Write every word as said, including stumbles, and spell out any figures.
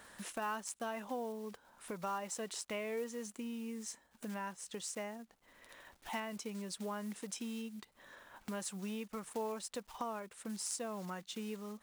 Fast thy hold, for by such stairs as these, the master said, panting as one fatigued, must we perforce depart from so much evil.